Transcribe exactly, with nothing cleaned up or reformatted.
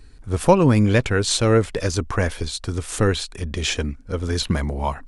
The following letters served as a preface to the first edition of this memoir.